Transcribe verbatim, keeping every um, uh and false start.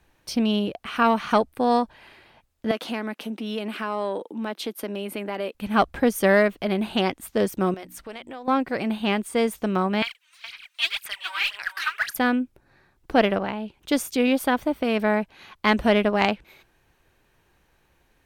to me how helpful the camera can be and how much it's amazing that it can help preserve and enhance those moments. When it no longer enhances the moment and it's annoying or cumbersome, put it away. Just do yourself the favor and put it away.